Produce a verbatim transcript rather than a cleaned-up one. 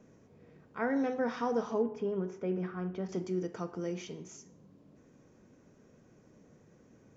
I remember how the whole team would stay behind just to do the calculations.